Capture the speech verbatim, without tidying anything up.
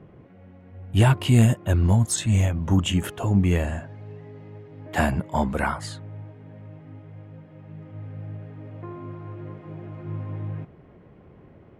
Jakie emocje budzi w tobie ten obraz?